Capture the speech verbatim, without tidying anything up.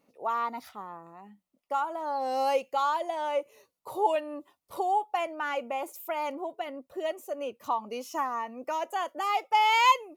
ว่านะคะ ก็เลย ก็เลย คุณผู้เป็น my best friend ผู้เป็นเพื่อนสนิทของดิฉัน ก็จะได้เป็น